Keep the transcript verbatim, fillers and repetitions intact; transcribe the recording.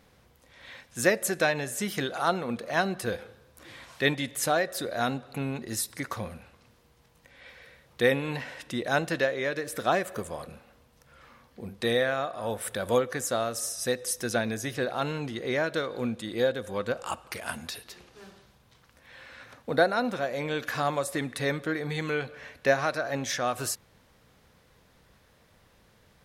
Setze deine Sichel an und ernte, denn die Zeit zu ernten ist gekommen. Denn die Ernte der Erde ist reif geworden. Und der auf der Wolke saß, setzte seine Sichel an die Erde, und die Erde wurde abgeerntet. Und ein anderer Engel kam aus dem Tempel im Himmel, der hatte ein scharfes